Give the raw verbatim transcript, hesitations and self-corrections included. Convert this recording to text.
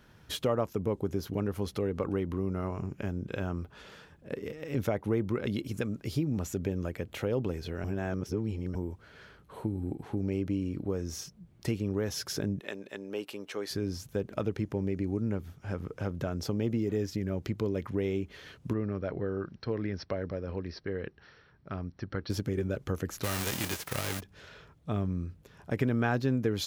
Start off the book with this wonderful story about Ray Bruno. And um, in fact, Ray Bruno, he, he must have been like a trailblazer. I mean, I'm who, who, who maybe was taking risks and, and, and making choices that other people maybe wouldn't have, have, have done. So maybe it is, you know, people like Ray Bruno that were totally inspired by the Holy Spirit um, to participate in that perfect storm that you described. Um, I can imagine there's